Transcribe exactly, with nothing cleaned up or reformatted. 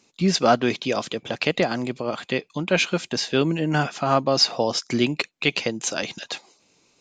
Dies war durch die auf der Plakette angebrachte Unterschrift des Firmeninhabers Horst Link gekennzeichnet.